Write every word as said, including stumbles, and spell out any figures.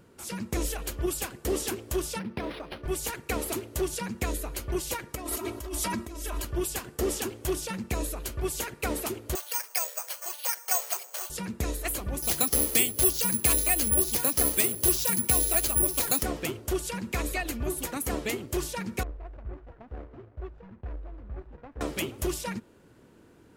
Essa moça dança bem, puxa aquele moço dança bem, puxa a calça, essa moça dança bem, puxa aquele moço dança bem, puxa a calça, bem, puxa